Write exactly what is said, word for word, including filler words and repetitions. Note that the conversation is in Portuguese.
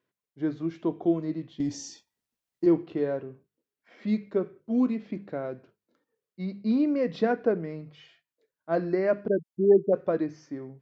Jesus tocou nele e disse: eu quero, fica purificado. E imediatamente a lepra desapareceu.